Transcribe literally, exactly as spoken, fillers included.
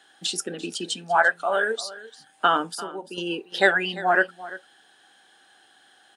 She's going to be teaching watercolors. Um, so we'll be carrying water